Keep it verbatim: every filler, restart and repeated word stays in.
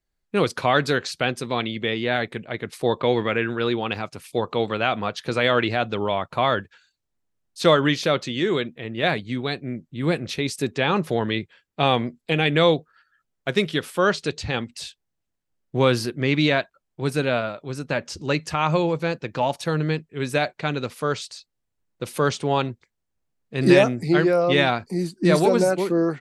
you know, his cards are expensive on eBay. Yeah, I could I could fork over, but I didn't really want to have to fork over that much because I already had the raw card. So I reached out to you, and and yeah, you went and you went and chased it down for me. Um, and I know, I think your first attempt was maybe at was it a was it that Lake Tahoe event, the golf tournament? It was that kind of the first the first one. And yeah, then he, I, um, yeah, he's, he's yeah. What was that what, for